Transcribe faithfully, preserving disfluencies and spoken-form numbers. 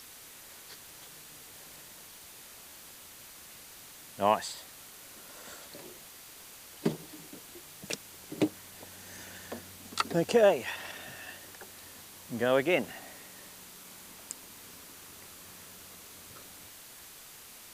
Nice. Okay, go again.